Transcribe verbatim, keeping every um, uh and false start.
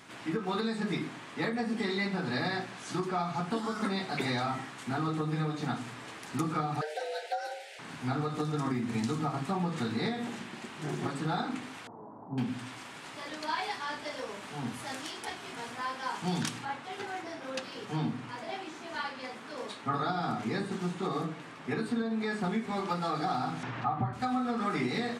ಇದು ಮೊದಲನೇ ಸತಿ. ಎರಡನೇ ಸತಿ ಎಲ್ಲಿ ಅಂತಂದ್ರೆ ಲೂಕ ಹತ್ತೊಂಬತ್ತನೇ ಅಧ್ಯಾಯ ನಲವತ್ತೊಂದನೇ ವಚನ. ಲೂಕ ನಲವತ್ತೊಂದು ನೋಡಿದ್ರಿ. ಲೂಕ ಹತ್ತೊಂಬತ್ತರಲ್ಲಿ ವಚನ ಹ್ಮ್ ತರುವಾಯ ಆತನು ಸಮೀಪಕ್ಕೆ ಬಂದಾಗ ಪಟ್ಟಣವನ್ನು ನೋಡಿ ಅದರ ವಿಷಯವಾಗಿ ಅತ್ತು. ನೋಡ್ರ, ಯೇಸು ಕ್ರಿಸ್ತು ಯೆರೂಸಲೇಮಿಗೆ ಸಮೀಪವಾಗಿ ಬಂದಾಗ ಆ ಪಟ್ಟಣವನ್ನು ನೋಡಿ